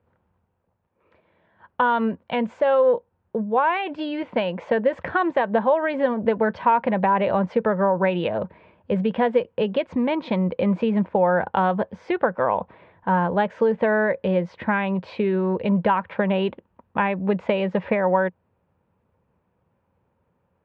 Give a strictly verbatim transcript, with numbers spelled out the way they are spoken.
Um, and so why do you think, so this comes up, the whole reason that we're talking about it on Supergirl Radio is because it, it gets mentioned in season four of Supergirl. Uh, Lex Luthor is trying to indoctrinate, I would say is a fair word,